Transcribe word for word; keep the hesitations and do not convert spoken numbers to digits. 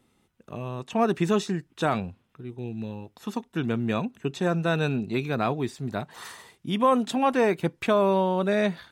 어, 청와대 비서실장 그리고 뭐 수석들 몇 명 교체한다는 얘기가 나오고 있습니다. 이번 청와대 개편의